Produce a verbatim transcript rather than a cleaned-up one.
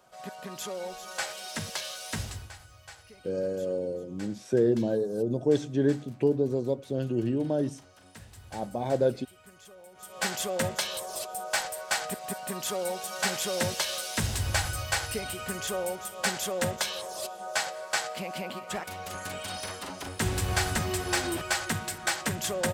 É, não sei, mas eu não conheço direito todas as opções do Rio, mas a Barra da Tijuca. Control. Control. Control. Can't keep control. Control. Can't can't keep track. Control.